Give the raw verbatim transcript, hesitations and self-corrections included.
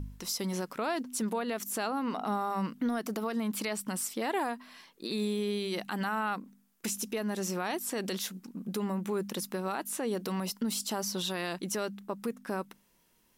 это все не закроет. Тем более в целом, э, ну, это довольно интересная сфера, и она постепенно развивается, и дальше, думаю, будет развиваться. Я думаю, ну, сейчас уже идет попытка